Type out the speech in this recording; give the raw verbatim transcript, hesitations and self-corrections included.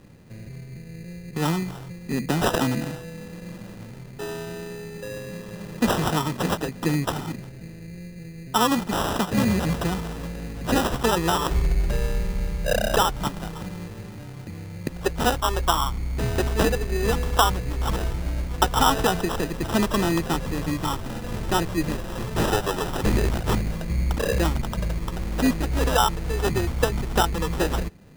Love your best enemy. This is not just a game time. All of the suffering and death, just for love. God Hunter. The put on the bomb. The put of the real solid mother. A podcast is the chemical manufacturers in half. Gotta see this. Done. These are the officers of the Social Stock and